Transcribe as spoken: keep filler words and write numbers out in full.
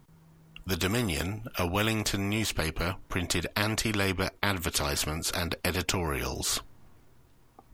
The Dominion, a Wellington newspaper, printed anti-Labour advertisements and editorials.